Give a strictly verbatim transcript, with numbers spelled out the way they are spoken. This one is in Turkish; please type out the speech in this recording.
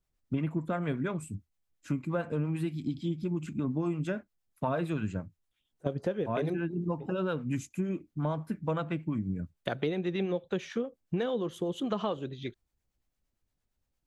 Beni kurtarmıyor biliyor musun? Çünkü ben önümüzdeki iki iki buçuk yıl boyunca faiz ödeyeceğim. Tabii tabii. Faiz Benim ödediğim noktada da düştüğü mantık bana pek uymuyor. ya benim dediğim nokta şu. Ne olursa olsun daha az ödeyecek.